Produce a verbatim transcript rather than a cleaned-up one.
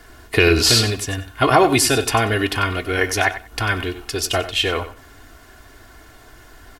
Cause ten minutes in. How, how about we set a time every time, like the exact time to, to start the show?